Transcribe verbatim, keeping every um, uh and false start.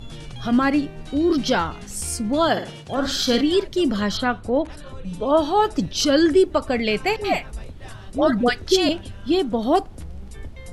हमारी ऊर्जा, स्वर और शरीर की भाषा को बहुत जल्दी पकड़ लेते हैं और बच्चे ये बहुत